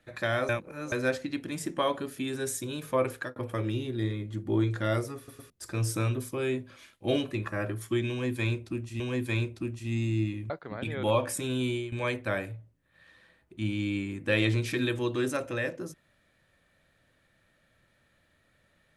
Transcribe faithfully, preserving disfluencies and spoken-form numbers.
casa, mas acho que de principal que eu fiz assim, fora ficar com a família e de boa em casa, descansando, foi ontem, cara. Eu fui num evento de um evento de Ah, que maneiro. kickboxing e Muay Thai. E daí a gente levou dois atletas